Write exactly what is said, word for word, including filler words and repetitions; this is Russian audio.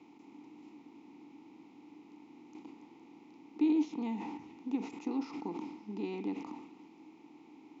песня девчушку гелик